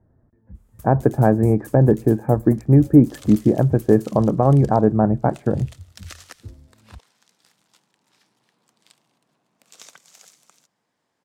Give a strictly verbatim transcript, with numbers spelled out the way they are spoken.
Advertising expenditures have reached new peaks due to emphasis on value-added manufacturing.